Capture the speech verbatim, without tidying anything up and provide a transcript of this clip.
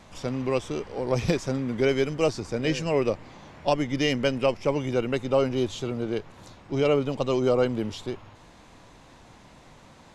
Senin burası, olayı, senin görev yerin burası. Senin ne işin var orada? Abi gideyim, ben çabuk, çabuk giderim, belki daha önce yetişirim dedi. Uyarabildiğim kadar uyarayım demişti.